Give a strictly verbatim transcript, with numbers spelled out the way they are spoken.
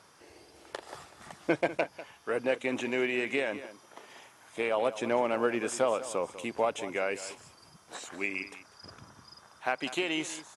Redneck ingenuity again. Okay, I'll let you know when I'm ready to sell it, so keep watching, guys. Sweet. Happy kitties.